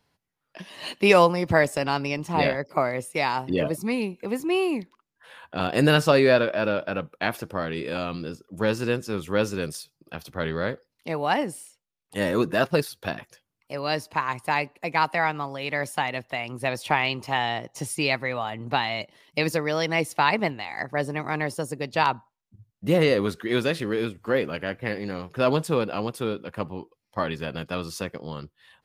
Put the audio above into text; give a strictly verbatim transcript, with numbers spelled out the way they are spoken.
The only person on the entire yeah. course. Yeah, yeah, it was me. It was me. Uh, and then I saw you at a at a at a after party. Um, residence. It was residence after party, right? It was. Yeah, it was, that place was packed. It was packed. I, I got there on the later side of things. I was trying to to see everyone, but it was a really nice vibe in there. Resident Runners does a good job. Yeah, yeah, it was. It was actually it was great. Like I can't, you know, because I went to a I went to a, a couple parties that night. That was the second one.